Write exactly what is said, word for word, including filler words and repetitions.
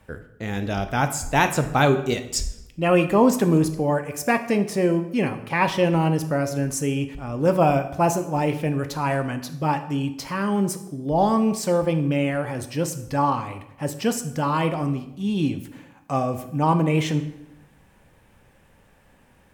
And uh, that's that's about it. Now he goes to Mooseport expecting to, you know, cash in on his presidency, uh, live a pleasant life in retirement. But the town's long-serving mayor has just died, has just died on the eve of nomination.